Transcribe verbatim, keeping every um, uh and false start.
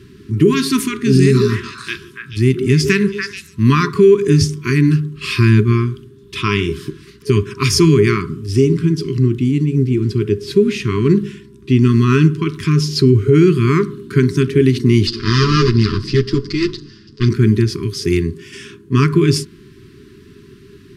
Du hast sofort gesehen? Ja. Seht ihr es denn? Marco ist ein halber Thai. So, ach so, ja, sehen können es auch nur diejenigen, die uns heute zuschauen. Die normalen Podcast-Zuhörer können es natürlich nicht. Aber wenn ihr auf YouTube geht, dann könnt ihr es auch sehen. Marco ist